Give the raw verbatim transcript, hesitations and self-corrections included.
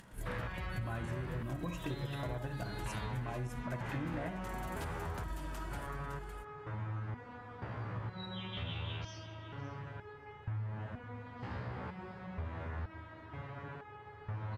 Mas eu não gostei, pra te falar a verdade, sabe? Mas pra quem, né?